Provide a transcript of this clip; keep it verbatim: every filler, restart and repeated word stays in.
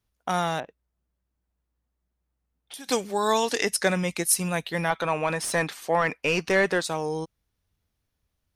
Uh to the world, it's gonna make it seem like you're not gonna wanna send foreign aid there. There's a l